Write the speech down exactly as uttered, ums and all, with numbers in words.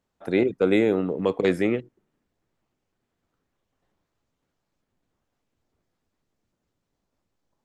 Treta ali, uma, uma coisinha.